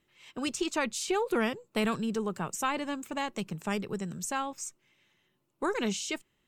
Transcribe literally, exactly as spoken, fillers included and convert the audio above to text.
And we teach our children they don't need to look outside of them for that. They can find it within themselves. We're going to shift